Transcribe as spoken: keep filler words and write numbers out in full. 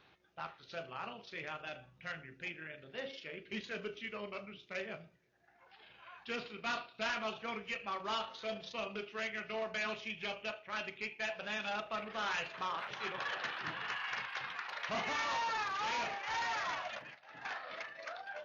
Doctor said, well, I don't see how that turned your Peter into this shape. He said, but you don't understand. Just about the time I was going to get my rock, some son that's ringing her doorbell, she jumped up, tried to kick that banana up under the icebox. You know. Oh,